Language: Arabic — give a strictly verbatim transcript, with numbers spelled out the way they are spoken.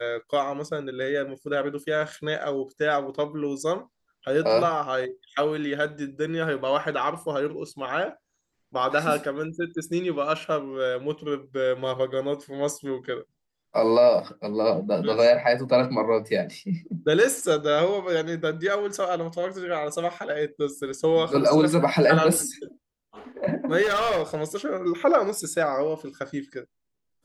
قاعة مثلا اللي هي المفروض يعملوا فيها خناقة وبتاع وطبل وزم، اه. هيطلع هيحاول يهدي الدنيا، هيبقى واحد عارفه هيرقص معاه، بعدها كمان ست سنين يبقى أشهر مطرب مهرجانات في مصر وكده. الله الله، ده, ده بس غير حياته ثلاث مرات يعني. ده لسه ده هو يعني ده دي أول سبعة، أنا ما اتفرجتش غير على سبع حلقات بس بس هو دول اول خمستاشر سبع حلقات حلقة نص بس؟ ساعة. ما هي اه خمستاشر الحلقة نص ساعة، هو في الخفيف كده.